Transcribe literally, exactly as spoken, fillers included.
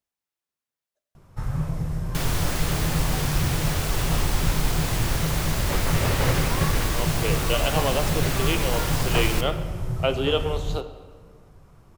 Okay, dann einfach mal ganz kurz die Regeln aufzulegen, ne? Also jeder von uns